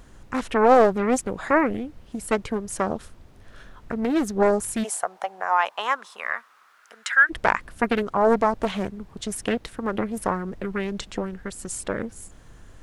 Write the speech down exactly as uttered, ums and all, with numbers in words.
After all, there is no hurry, he said to himself. I may as well see something now I am here, and turned back, forgetting all about the hen, which escaped from under his arm and ran to join her sisters.